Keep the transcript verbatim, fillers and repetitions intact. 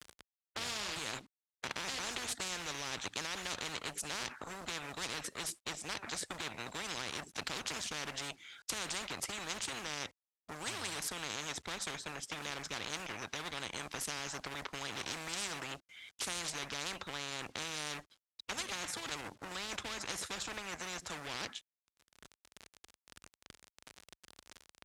Yeah, I, I understand the logic, and I know, and it's not who gave him green. It's, it's it's not just who gave him the green light. It's the coaching strategy. Taylor Jenkins, he mentioned that really as soon as in his presser, as soon as Steven Adams got injured, that they were going to emphasize the three point and immediately change their game plan. And I think I sort of lean towards, as frustrating as it is to watch,